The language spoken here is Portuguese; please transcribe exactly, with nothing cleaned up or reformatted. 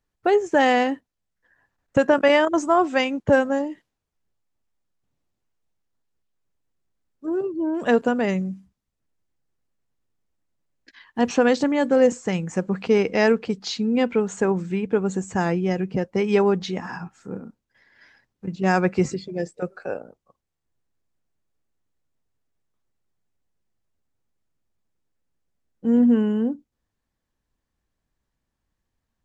Pois é. Você também é anos noventa, né? Uhum, eu também. É, principalmente na minha adolescência, porque era o que tinha pra você ouvir, pra você sair, era o que ia ter, e eu odiava. Odiava que isso estivesse tocando. Uhum.